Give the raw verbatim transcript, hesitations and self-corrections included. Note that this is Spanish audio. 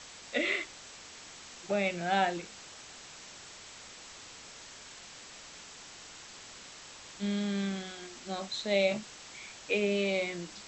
Bueno, dale. Mm, no sé. Eh,